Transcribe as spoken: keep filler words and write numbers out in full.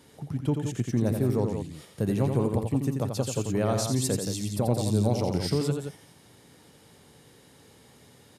plus tôt que ce que tu ne l'as fait aujourd'hui. Tu as des gens qui ont l'opportunité de partir sur du Erasmus à dix-huit ans, dix-neuf ans, ce genre de choses.